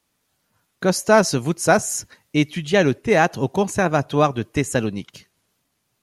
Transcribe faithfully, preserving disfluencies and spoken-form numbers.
Kostas Voutsas étudia le théâtre au conservatoire de Thessalonique.